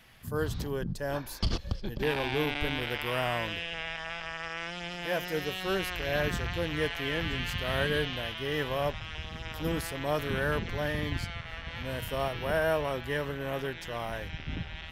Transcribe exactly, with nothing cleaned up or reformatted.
First two attempts, they did a loop into the ground. After the first crash, I couldn't get the engine started and I gave up, flew some other airplanes, and I thought, well, I'll give it another try.